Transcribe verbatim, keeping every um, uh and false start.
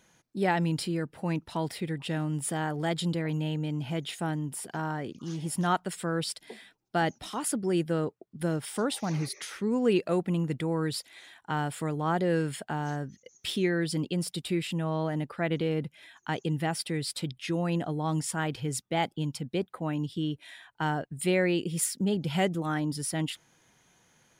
Yeah, I mean, to your point, Paul Tudor Jones, uh, legendary name in hedge funds. Uh, he's not the first, but possibly the the first one who's truly opening the doors uh, for a lot of uh, peers and institutional and accredited uh, investors to join alongside his bet into Bitcoin. He uh, very he's made headlines essentially